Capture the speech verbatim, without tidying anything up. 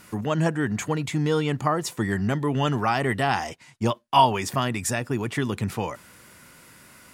For one hundred twenty-two million parts for your number one ride or die, you'll always find exactly what you're looking for.